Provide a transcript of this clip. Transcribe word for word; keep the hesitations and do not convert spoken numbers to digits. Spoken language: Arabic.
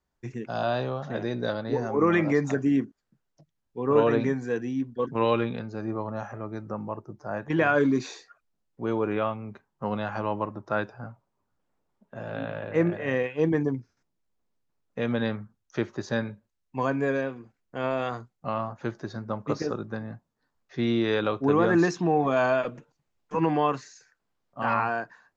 ايوه دي اللي اغنيها ورولينج ان ذا ديب ورولينج ان ذا ديب برضه رولينج ان ذا ديب اغنيه حلوه جدا برضه بتاعتها. بيلي ايليش وي وير يونج اغنيه حلوه برضه بتاعتها. ام امينيم امينيم خمسين سنت مغني راب. اه اه خمسين سنت ده مكسر الدنيا. في لو والواد اللي اسمه برونو مارس بتاع